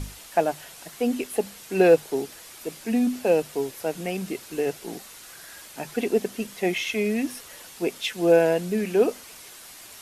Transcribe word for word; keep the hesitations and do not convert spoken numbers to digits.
colour. I think it's a Blurple. It's a blue purple, so I've named it Blurple. I put it with the Picto shoes, which were New Look,